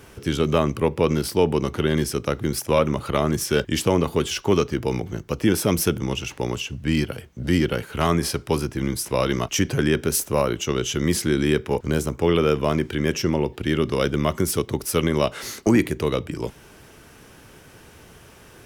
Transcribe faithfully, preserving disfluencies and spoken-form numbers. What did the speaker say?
Ti za dan propadne, slobodno kreni sa takvim stvarima, hrani se i šta onda hoćeš, ko da ti pomogne? Pa ti sam sebi možeš pomoći. Biraj, biraj, hrani se pozitivnim stvarima, čitaj lijepe stvari, čoveče, misli lijepo, ne znam, pogledaj vani, primjećuj malo prirodu, ajde makni se od tog crnila, uvijek je toga bilo.